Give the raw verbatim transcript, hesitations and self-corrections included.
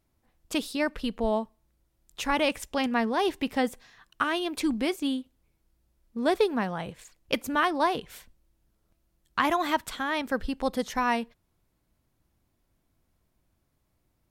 to hear people try to explain my life because I am too busy living my life. It's my life. I don't have time for people to try